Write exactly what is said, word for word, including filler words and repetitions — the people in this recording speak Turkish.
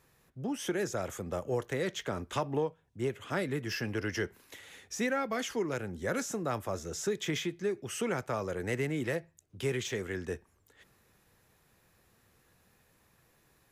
Bu süre zarfında ortaya çıkan tablo bir hayli düşündürücü. Zira başvuruların yarısından fazlası çeşitli usul hataları nedeniyle geri çevrildi.